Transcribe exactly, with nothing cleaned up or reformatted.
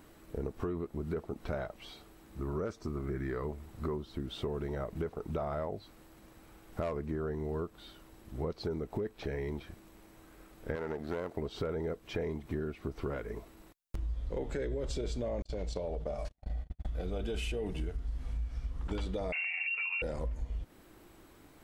and approve it with different taps. The rest of the video goes through sorting out different dials, how the gearing works, what's in the quick change, and an example of setting up change gears for threading. Okay, what's this nonsense all about? As I just showed you, this dial out.